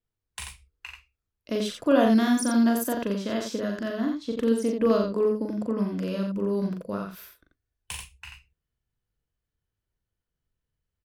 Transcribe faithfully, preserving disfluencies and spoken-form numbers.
Ekikula Nansonda ssatu ekya kiragala kituuziddwa waggulu ku nkulungo eya bbulu omukwafu.